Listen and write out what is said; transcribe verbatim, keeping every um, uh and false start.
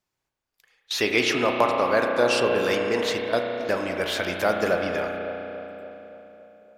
Segueix una porta oberta sobre la immensitat i la universalitat de la vida.